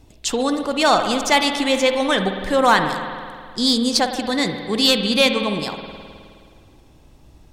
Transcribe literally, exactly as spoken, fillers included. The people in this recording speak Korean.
좋은 급여, 일자리 기회 제공을 목표로 하며 이 이니셔티브는 우리의 미래 노동력,